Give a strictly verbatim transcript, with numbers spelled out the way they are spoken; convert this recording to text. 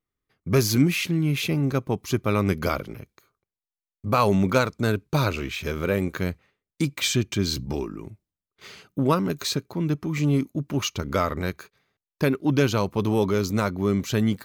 Bezmyślnie sięga po przypalony garnek. Baumgartner parzy się w rękę i krzyczy z bólu. Ułamek sekundy później upuszcza garnek. Ten uderza o podłogę z nagłym, przenikliwym